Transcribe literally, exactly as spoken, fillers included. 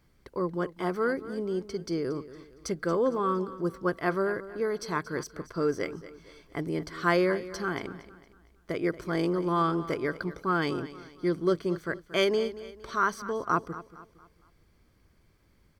or whatever you need to do to go along with whatever your attacker is proposing. And the entire time that you're playing along, that you're complying, you're looking for any possible opportunity.